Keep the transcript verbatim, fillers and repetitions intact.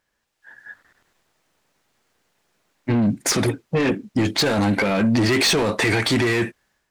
うん、それって言っちゃなんか履歴書は手書きで